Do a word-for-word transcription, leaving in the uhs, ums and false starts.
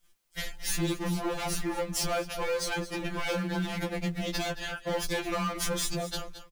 Simulation zweitausend in dem gelegene Gebiete auf dem nahen Festland.